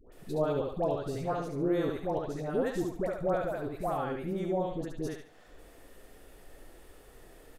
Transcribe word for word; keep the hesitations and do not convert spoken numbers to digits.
Do I want quality? He hasn't really quality. Now this was perfectly fine. If he wanted to